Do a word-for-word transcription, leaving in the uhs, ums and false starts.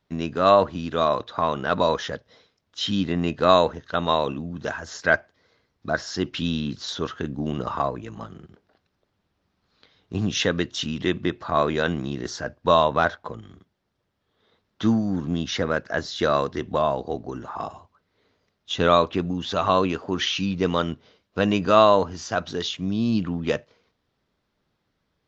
نگاهی را تا نباشد تیر نگاه غم آلود حسرت بر سپید سرخ گونه های من. این شب تیره به پایان میرسد، باور کن. دور می شود از یاد باغ و گلها، چرا که بوسه های خورشیدمان و نگاه سبزش می روید